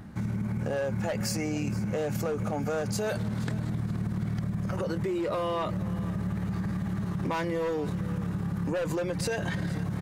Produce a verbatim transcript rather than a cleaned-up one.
uh, Pexi airflow converter. I've got the B R manual rev limiter,